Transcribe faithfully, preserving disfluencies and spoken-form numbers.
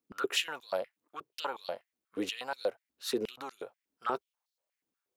दक्षिण गोंय, उत्तर गोंय, विजयनगर, सिंधुदुर्ग, नागपूर